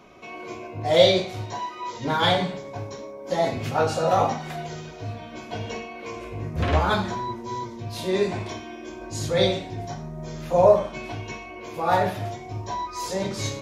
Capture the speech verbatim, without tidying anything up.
eight, nine, ten. Balsa up. One, two, three, four, five, six.